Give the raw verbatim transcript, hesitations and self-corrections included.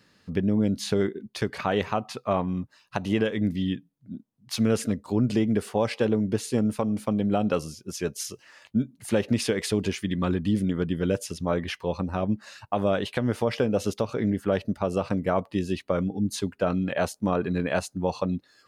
Bindungen zur Türkei hat, ähm, hat jeder irgendwie zumindest eine grundlegende Vorstellung ein bisschen von, von dem Land. Also es ist jetzt vielleicht nicht so exotisch wie die Malediven, über die wir letztes Mal gesprochen haben. Aber ich kann mir vorstellen, dass es doch irgendwie vielleicht ein paar Sachen gab, die sich beim Umzug dann erstmal in den ersten Wochen